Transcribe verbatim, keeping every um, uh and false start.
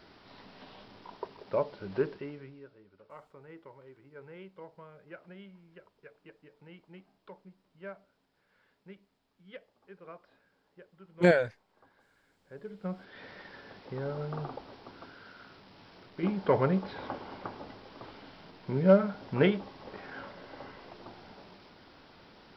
Dat, dit even hier, even erachter. Nee, toch maar even hier. Nee, toch maar. Ja, nee, ja, ja, ja, ja. Nee, nee, toch niet. Ja. Nee, ja, inderdaad. Ja, doet het nog. Ja. Hij doet het nog. Ja. Nee, toch maar niet. Ja, nee.